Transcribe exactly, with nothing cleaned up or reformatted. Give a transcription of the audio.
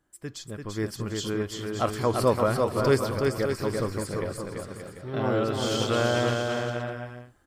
styczne, powiedzmy, czy, czy arthouse'owe, to jest to jest arthouse'owy serial, że